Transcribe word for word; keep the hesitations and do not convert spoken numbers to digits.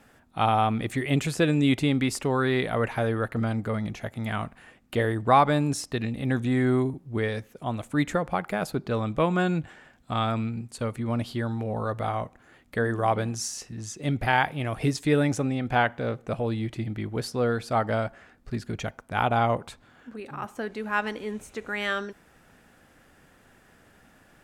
Um, if you're interested in the U T M B story, I would highly recommend going and checking out Gary Robbins. Did an interview with on the Free Trail podcast with Dylan Bowman. Um, so if you want to hear more about Gary Robbins, his impact, you know, his feelings on the impact of the whole U T M B Whistler saga, please go check that out. We also do have an Instagram.